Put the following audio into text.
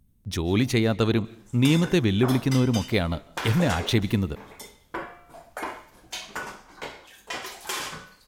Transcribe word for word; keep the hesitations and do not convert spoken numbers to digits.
ജോലി ചെയ്യാത്തവരും നിയമത്തെ വെല്ലുവിളിക്കുന്നവരുമൊക്കെയാണ് എന്നെ ആക്ഷേപിക്കുന്നത്.